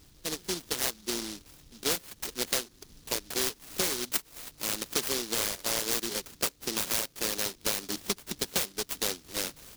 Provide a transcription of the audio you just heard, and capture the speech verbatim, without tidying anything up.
and it seems to have been dressed with a, a great shade. Um, officials are already expecting a hot turn of around the sixty percent, which was uh,